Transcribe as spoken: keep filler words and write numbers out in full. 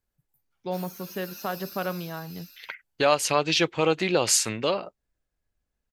olmasının sebebi sadece para mı yani? Ya sadece para değil aslında.